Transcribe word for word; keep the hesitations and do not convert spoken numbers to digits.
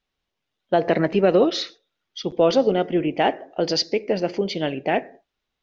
L'alternativa dos suposa donar prioritat als aspectes de funcionalitat